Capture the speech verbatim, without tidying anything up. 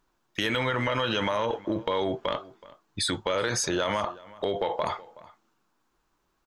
Tiene un hermano llamado Upa Upa y su padre se llama Opapa.